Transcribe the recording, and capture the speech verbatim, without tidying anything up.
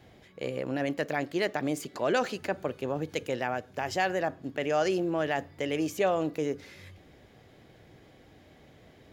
Eh, una venta tranquila, también psicológica, porque vos viste que el batallar del periodismo, de la televisión, que